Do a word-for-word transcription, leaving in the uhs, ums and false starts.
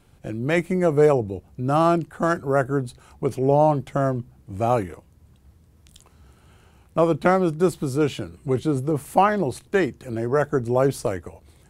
and making available non-current records with long-term value. Now, the term is disposition, which is the final state in a record's life cycle.